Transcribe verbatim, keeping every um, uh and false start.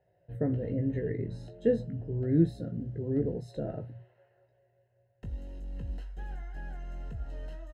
from the injuries. Just gruesome, brutal stuff.